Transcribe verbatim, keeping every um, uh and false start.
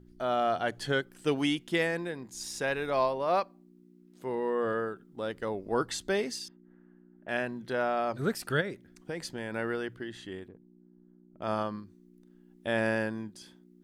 uh, I took the weekend and set it all up for like a workspace. And uh, it looks great. Thanks, man. I really appreciate it. Um, and